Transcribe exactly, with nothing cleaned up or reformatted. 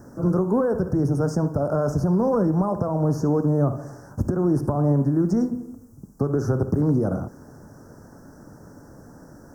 Другое, эта песня совсем, совсем новая, и мало того, мы сегодня ее впервые исполняем для людей, то бишь это премьера.